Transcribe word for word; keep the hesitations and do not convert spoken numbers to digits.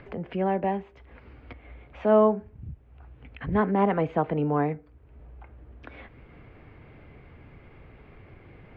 and feel our best. So I'm not mad at myself anymore.